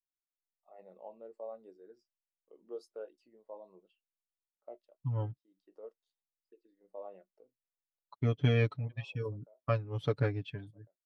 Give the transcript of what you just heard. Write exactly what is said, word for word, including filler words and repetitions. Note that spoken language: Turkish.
Aynen onları falan gezeriz. Burası da iki gün falan alır. Kaç yaptı? Tamam. iki, iki, dört, sekiz gün falan yaptı. Kyoto'ya yakın bir de Oradan şey oldu. Osaka. Aynen Osaka'ya geçeriz. Osaka.